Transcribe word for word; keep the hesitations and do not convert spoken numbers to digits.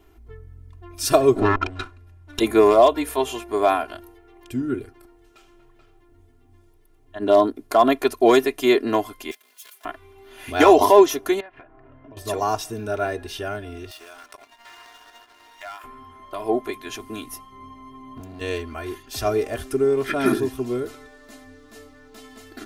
Zou ook wel doen. Ik wil wel die fossils bewaren. Tuurlijk. En dan kan ik het ooit een keer, nog een keer. Zeg maar. Maar ja, Yo, als, gozer, kun je even... Als de Zo. laatste in de rij de shiny is, ja, dan... Ja, dat hoop ik dus ook niet. Nee, maar je, zou je echt treurig zijn als dat gebeurt?